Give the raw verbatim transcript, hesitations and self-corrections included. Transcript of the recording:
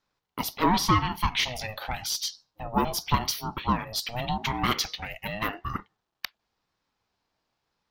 As parasite infections increased, the once plentiful clones dwindled dramatically in number.